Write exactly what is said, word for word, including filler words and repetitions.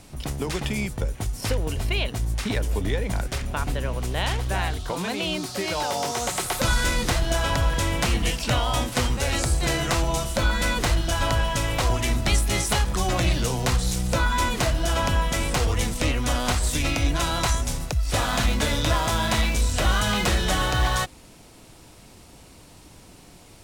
Logotyper. Solfilm. Helfolieringar. Banderoller. Välkommen in till oss. Din reklam från Västerås. Och din business att gå i lås. Och din firma att synas. Sign the line, sign the line.